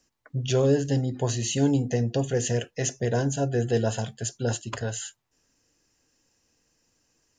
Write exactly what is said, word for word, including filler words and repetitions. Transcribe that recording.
Yo desde mi posición intento ofrecer esperanza desde las artes plásticas.